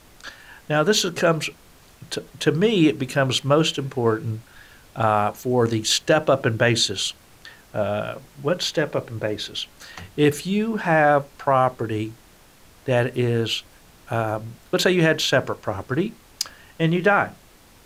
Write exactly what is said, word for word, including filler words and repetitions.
Now, this comes, to, to me, it becomes most important uh, for the step up in basis. Uh, what step up in basis? If you have property that is, um, let's say you had separate property and you died.